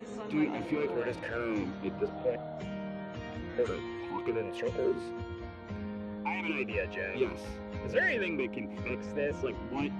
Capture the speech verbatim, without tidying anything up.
Dude, I feel like we're just carrying at this point. We're talking in circles. I have an idea, Jay. Yes. Is there anything that can fix this? Like, what